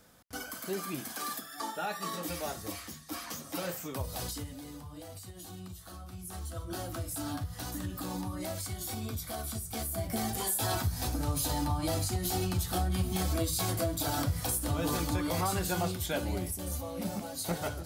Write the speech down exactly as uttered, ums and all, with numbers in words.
To jest bit. Tak i proszę bardzo. To jest twój wokal. Ciebie moja księżniczko widzę ciągle we snach. Tylko moja księżniczka wszystkie sekrety zna. Proszę moja księżniczko, niech nie pryśnie ten czar. To jestem przekonany, że masz przebój.